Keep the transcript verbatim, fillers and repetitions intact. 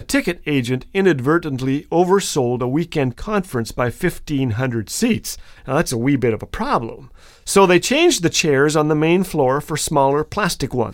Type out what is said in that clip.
A ticket agent inadvertently oversold a weekend conference by fifteen hundred seats. Now, that's a wee bit of a problem. So they changed the chairs on the main floor for smaller plastic ones.